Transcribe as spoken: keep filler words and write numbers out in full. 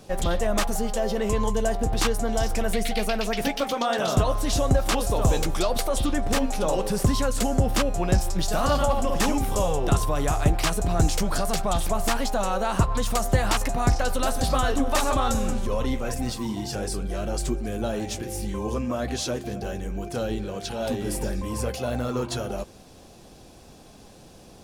Jetzt meint er, macht es sich gleich eine Hinrunde leicht mit beschissenen Lines. Kann er sich sicher sein, dass er gefickt wird von meiner. Staut sich schon der Frust auf, wenn du glaubst, dass du den Punkt lautest dich als homophob und nennst mich danach auch noch Jungfrau. Das war ja ein klasse Punch, du krasser Spaß, was sag ich da? Da hat mich fast der Hass gepackt, also lass mich mal, du Wassermann. Jordi weiß nicht, wie ich heiß und ja, das tut mir leid. Spitz die Ohren mal gescheit, wenn deine Mutter ihn laut schreit. Du bist ein mieser kleiner Lutscher, da